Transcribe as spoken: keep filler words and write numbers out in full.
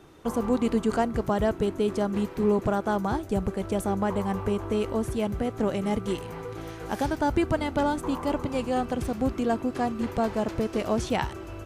tersebut ditujukan kepada P T Jambi Tulo Pratama yang bekerja sama dengan P T Ocean Petro Energi. Akan tetapi penempelan stiker penyegelan tersebut dilakukan di pagar P T Ocean.